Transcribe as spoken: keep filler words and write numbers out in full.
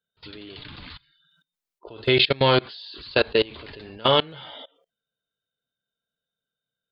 the quotation marks set the equal to none.